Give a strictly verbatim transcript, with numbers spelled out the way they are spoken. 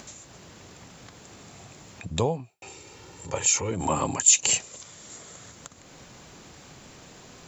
Дом большой мамочки.